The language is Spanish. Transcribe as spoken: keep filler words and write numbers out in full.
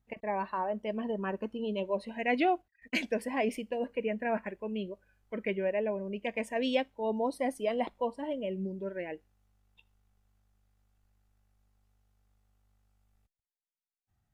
que trabajaba en temas de marketing y negocios era yo. Entonces ahí sí todos querían trabajar conmigo, porque yo era la única que sabía cómo se hacían las cosas en el mundo real.